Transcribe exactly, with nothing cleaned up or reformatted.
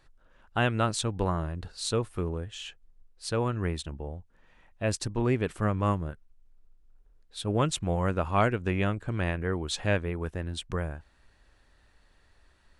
I am not so blind, so foolish, so unreasonable, as to believe it for a moment. So once more the heart of the young commander was heavy within his breast.